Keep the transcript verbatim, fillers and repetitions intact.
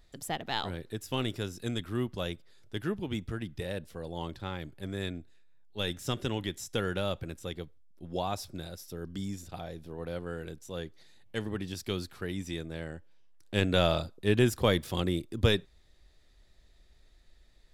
upset about. Right. It's funny because in the group, like the group will be pretty dead for a long time, and then like something will get stirred up, and it's like a wasp nest or a bee's hive or whatever, and it's like everybody just goes crazy in there, and uh, it is quite funny, but.